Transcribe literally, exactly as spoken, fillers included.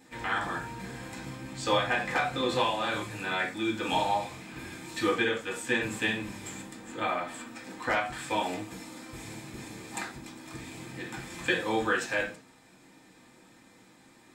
armor. So I had cut those all out, and then I glued them all to a bit of the thin, thin uh, craft foam. It fit over his head